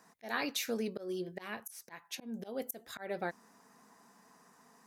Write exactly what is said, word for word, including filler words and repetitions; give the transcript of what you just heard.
But I truly believe that spectrum, though it's a part of our